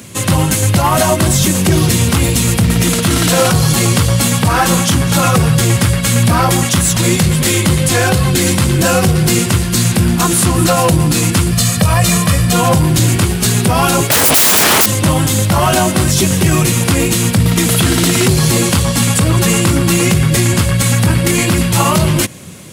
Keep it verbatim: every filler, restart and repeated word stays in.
It's gonna start out with you doing me. If you love me, why don't you hug me? Why won't you squeeze me? Tell me you love me. I'm so lonely. Why you ignore me? Start out, it's gonna start out with your beauty queen. If you need me, tell me you need me. I'm really hungry.